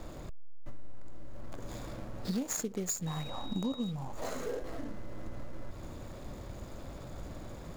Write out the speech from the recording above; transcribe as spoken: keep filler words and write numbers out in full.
Я себе знаю, Бурунов.